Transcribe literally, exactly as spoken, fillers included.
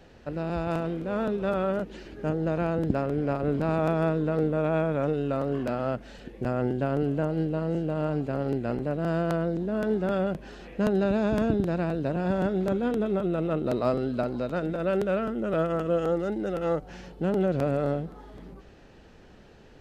La la la la la la la la la la la la la la la la la la la la la la la la la la la.